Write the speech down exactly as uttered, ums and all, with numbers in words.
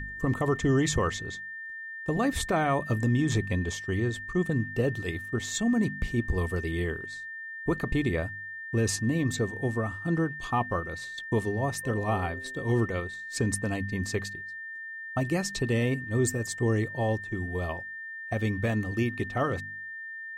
From Cover two Resources. The lifestyle of the music industry has proven deadly for so many people over the years. Wikipedia lists names of over one hundred pop artists who have lost their lives to overdose since the nineteen sixties. My guest today knows that story all too well, having been the lead guitarist